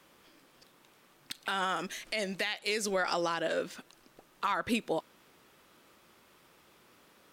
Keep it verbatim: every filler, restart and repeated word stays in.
Um, and that is where a lot of our people